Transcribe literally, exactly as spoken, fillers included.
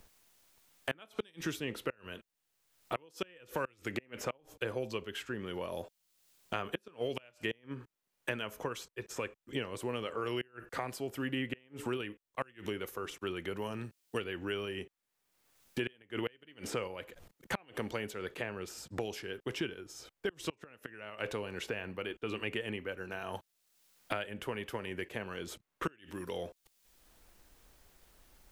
And that's been an interesting experiment. I will say, as far as the game itself, it holds up extremely well. Um, it's an old-ass game, and of course, it's like, you know, it's one of the earlier console three D games, really, arguably the first really good one, where they really did it in a good way. But even so, like, common complaints are the camera's bullshit, which it is. They were still trying to figure it out, I totally understand, but it doesn't make it any better now. Uh, in twenty twenty, the camera is pretty brutal.